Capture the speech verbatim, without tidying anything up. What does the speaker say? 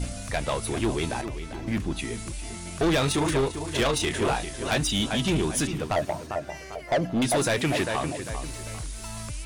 感到左右为难，豫不决。欧阳修说，只要写出来，韩琦一定有自己的办法。韩琦坐在政治堂。